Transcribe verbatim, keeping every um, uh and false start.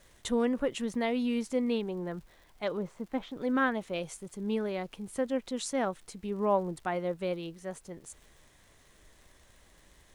tone which was now used in naming them, it was sufficiently manifest that Amelia considered herself to be wronged by their very existence.